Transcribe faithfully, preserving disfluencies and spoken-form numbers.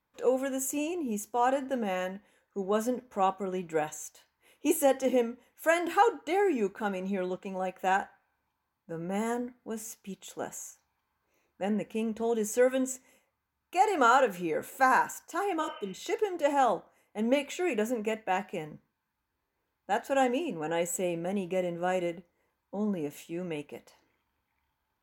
over the scene, he spotted the man who wasn't properly dressed. He said to him, "Friend, how dare you come in here looking like that?" The man was speechless. Then the king told his servants, "Get him out of here, fast. Tie him up and ship him to hell, and make sure he doesn't get back in." That's what I mean when I say many get invited, only a few make it.